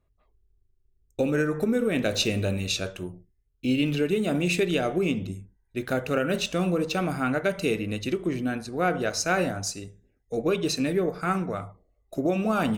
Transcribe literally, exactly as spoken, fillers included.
Omuri rukumi rwenda kyenda n'eshatu irindiro ry'enyamaishwa rya Bwindi rikatoorana ekitongore ky'amahanga gateeriine kirikujunanizibwa bya sayansi obwegyese n'ebyobuhangwa kuba omwanya